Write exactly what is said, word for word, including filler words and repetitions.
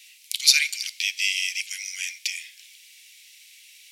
Cosa ricordi di, di quei momenti?